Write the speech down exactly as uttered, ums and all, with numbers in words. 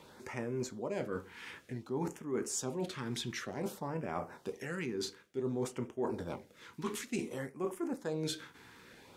pens, whatever, and go through it several times and try to find out the areas that are most important to them. Look for the look for the things